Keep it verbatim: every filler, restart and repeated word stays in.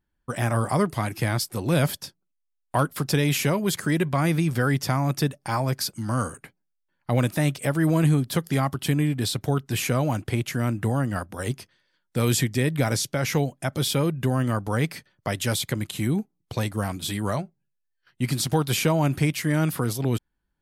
At our other podcast, The Lift, art for today's show was created by the very talented Alex Murd. I want to thank everyone who took the opportunity to support the show on Patreon during our break. Those who did got a special episode during our break by Jessica McHugh, Playground Zero. You can support the show on Patreon for as little as